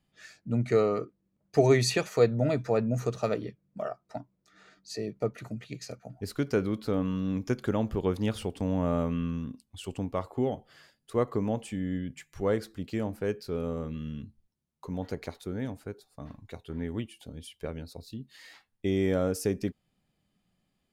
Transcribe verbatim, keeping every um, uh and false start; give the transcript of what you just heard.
Donc heu, pour réussir, faut être bon et pour être bon, faut travailler. Voilà, point. C'est pas plus compliqué que ça pour moi. Est-ce que tu as d'autres... euh, peut-être que là, on peut revenir sur ton, euh, sur ton parcours. Toi, comment tu, tu pourrais expliquer, en fait, euh, comment tu as cartonné, en fait? Enfin, cartonné, oui, tu t'en es super bien sorti. Et euh, ça a été